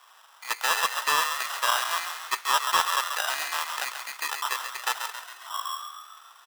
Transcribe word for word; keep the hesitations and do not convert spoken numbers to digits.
develop both the silence, the rupture of the animals and people identified.